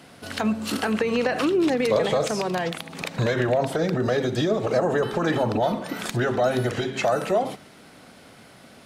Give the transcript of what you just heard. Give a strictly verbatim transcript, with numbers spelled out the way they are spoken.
I'm, I'm thinking that mm, maybe you're going to have some more knives. Maybe one thing, we made a deal. Whatever we are putting on one, we are buying a big char trough.